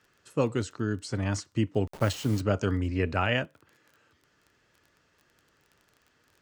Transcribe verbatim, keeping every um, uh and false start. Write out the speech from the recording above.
focus groups and ask people questions about their media diet.